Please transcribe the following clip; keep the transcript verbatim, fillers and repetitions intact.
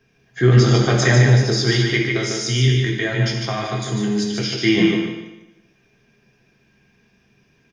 Für unsere Patienten ist es wichtig, dass sie Gebärdensprache zumindest verstehen.